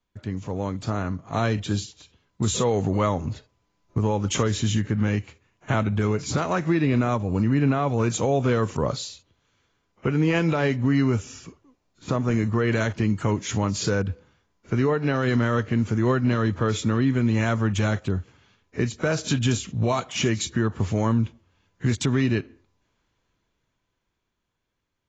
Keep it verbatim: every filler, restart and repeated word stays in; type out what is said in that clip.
for a long time. I just was so overwhelmed with all the choices you could make, how to do it. It's not like reading a novel. When you read a novel, it's all there for us. But in the end, I agree with something a great acting coach once said. For the ordinary American, for the ordinary person, or even the average actor, it's best to just watch Shakespeare performed, because to read it,